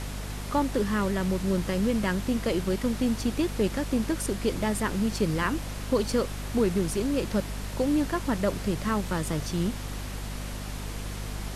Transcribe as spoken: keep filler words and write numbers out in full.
Com tự hào là một nguồn tài nguyên đáng tin cậy với thông tin chi tiết về các tin tức sự kiện đa dạng như triển lãm, hội chợ, buổi biểu diễn nghệ thuật cũng như các hoạt động thể thao và giải trí.